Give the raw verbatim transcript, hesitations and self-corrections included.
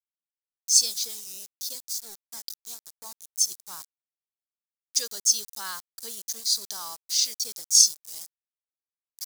现身于天父那同样的光明计划。这个计划可以追溯到世界的起源。